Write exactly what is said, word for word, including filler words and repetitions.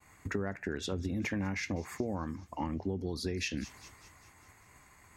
Directors of the International Forum on Globalization.